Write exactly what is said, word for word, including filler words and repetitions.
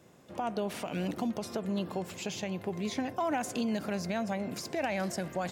odpadów, kompostowników w przestrzeni publicznej oraz innych rozwiązań wspierających właśnie